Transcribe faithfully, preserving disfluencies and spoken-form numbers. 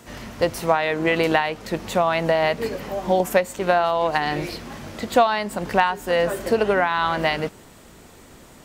That's why I really like to join that whole festival and to join some classes, to look around, and it's